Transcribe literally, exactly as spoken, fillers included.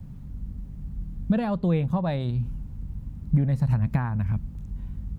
ไม่ได้เอาตัวเองเข้าไปอยู่ในสถานการณ์นะครับ